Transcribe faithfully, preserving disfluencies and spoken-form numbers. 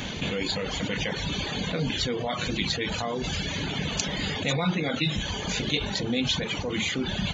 Very sorry temperature. Doesn't be too hot, could be too cold. Now, one thing I did forget to mention that you probably should